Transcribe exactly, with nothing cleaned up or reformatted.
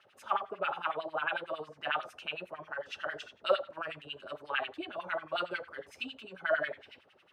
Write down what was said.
talked about how a lot of those doubts came from her church upbringing of, like, you know, her mother critiquing her